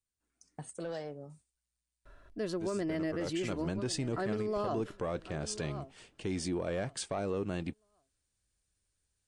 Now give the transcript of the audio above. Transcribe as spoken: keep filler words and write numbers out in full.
Hasta luego. There's a this woman in it as usual. Of Mendocino I'm County Public Broadcasting, K Z Y X, Philo ninety.